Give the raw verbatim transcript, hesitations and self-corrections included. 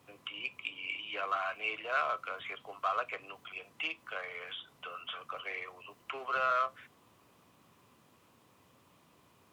antic i, i a l'anella que circumvala aquest nucli antic, que és doncs, el carrer u d'octubre,